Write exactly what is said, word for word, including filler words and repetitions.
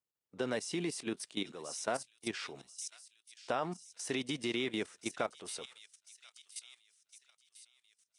Доносились людские голоса и шум. Там, среди деревьев и кактусов,